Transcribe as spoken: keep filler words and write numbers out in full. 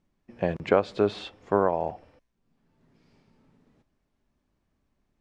and justice for all.